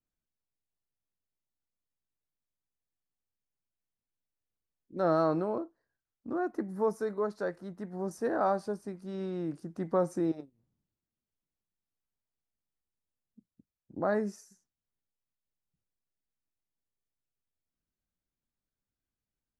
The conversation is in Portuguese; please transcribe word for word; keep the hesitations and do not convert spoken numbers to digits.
Não, não, não é tipo você gostar que tipo você acha assim que, que tipo assim, mas